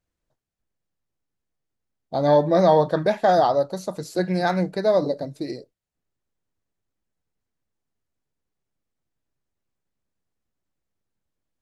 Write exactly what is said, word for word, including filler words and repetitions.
انا هو ما- هو كان بيحكي على قصة في السجن يعني وكده، ولا كان في ايه؟